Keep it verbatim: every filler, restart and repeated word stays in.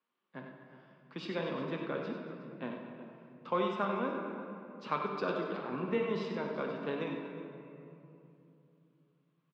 예. 그 시간이 언제까지? 예. 더 이상은 자급자족이 안 되는 시간까지 되는